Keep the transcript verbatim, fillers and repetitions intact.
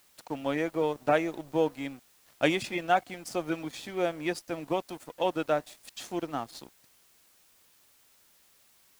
mojego daję ubogim, a jeśli na kim co wymusiłem, jestem gotów oddać w czwórnasób.